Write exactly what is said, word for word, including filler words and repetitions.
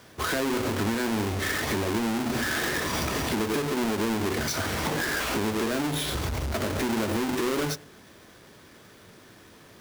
Jairo, por primera en el avión, y los tres nos volvemos de casa. Nos esperamos a partir de las veinte horas.